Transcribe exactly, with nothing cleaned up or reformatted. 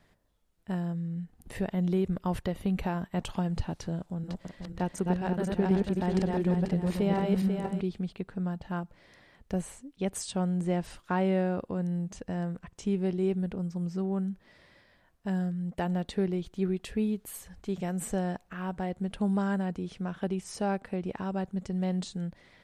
ähm, für ein Leben auf der Finca erträumt hatte. Und dazu gehört natürlich die Weiterbildung mit den Pferden, um die ich mich gekümmert habe. Das jetzt schon sehr freie und ähm, aktive Leben mit unserem Sohn. Ähm, dann natürlich die Retreats, die ganze Arbeit mit Humana, die ich mache, die Circle, die Arbeit mit den Menschen.